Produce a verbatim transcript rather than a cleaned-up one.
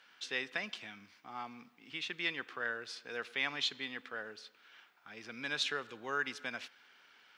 Today, thank him. Um, he should be in your prayers. Their family should be in your prayers. Uh, he's a minister of the word. He's been a